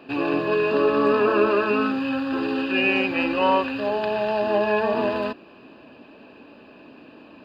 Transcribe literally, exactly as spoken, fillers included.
singing a song.